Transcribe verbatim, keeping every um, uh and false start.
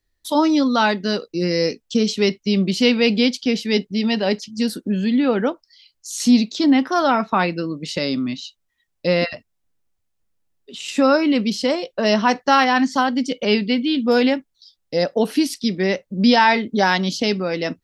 Son yıllarda e, keşfettiğim bir şey ve geç keşfettiğime de açıkçası üzülüyorum. Sirke ne kadar faydalı bir şeymiş. E, Şöyle bir şey, e, hatta yani sadece evde değil, böyle e, ofis gibi bir yer, yani şey, böyle